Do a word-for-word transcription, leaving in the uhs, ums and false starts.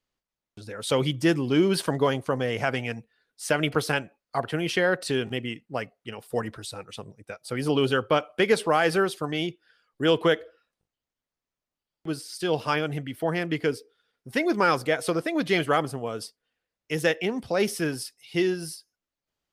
there. So he did lose from going from a having an seventy percent opportunity share to maybe like, you know, forty percent or something like that. So he's a loser. But biggest risers for me, real quick, was still high on him beforehand, because the thing with Myles Gaskin, so the thing with James Robinson was, is that in places his